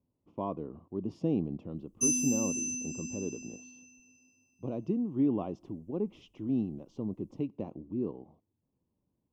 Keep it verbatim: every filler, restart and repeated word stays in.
father were the same in terms of personality and competitiveness. But I didn't realize to what extreme that someone could take that will.